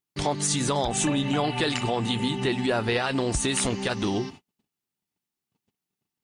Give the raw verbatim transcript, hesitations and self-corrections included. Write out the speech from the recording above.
trente-six ans en soulignant qu'elle grandit vite et lui avait annoncé son cadeau.